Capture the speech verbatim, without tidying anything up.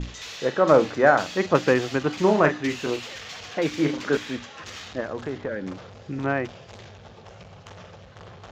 Dat kan ook, ja. Ik was bezig met de Snorlax research. Hey, precies. Ja, oké, okay, shiny. Nee.